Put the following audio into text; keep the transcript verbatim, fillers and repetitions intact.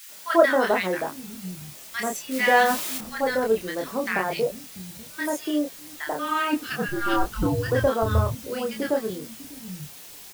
ꯍꯣꯠꯅꯕ ꯍꯥꯏꯕ ꯃꯁꯤꯗ ꯍꯣꯠꯅꯕꯒꯤ ꯃꯊꯧ ꯇꯥꯗꯦ ꯃꯁꯤ ꯇꯉꯥꯏ ꯐꯗꯅ ꯇꯧꯒꯗꯕ ꯑꯃ ꯑꯣꯏꯒꯗꯕꯅꯤ